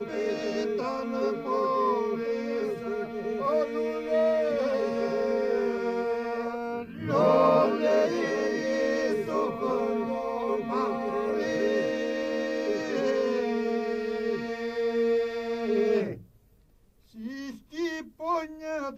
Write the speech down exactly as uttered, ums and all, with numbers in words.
Понятно.